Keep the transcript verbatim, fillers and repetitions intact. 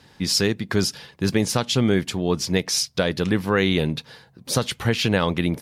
you see, because there's been such a move towards next day delivery and such pressure now on getting